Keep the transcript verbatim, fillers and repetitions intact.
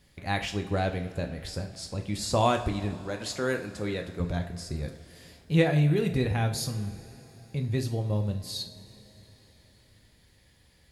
actually grabbing, if that makes sense. Like you saw it, but you didn't register it until you had to go back and see it. Yeah, he really did have some invisible moments